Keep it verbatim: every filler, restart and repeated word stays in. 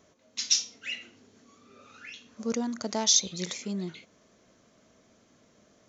буренка даша и дельфины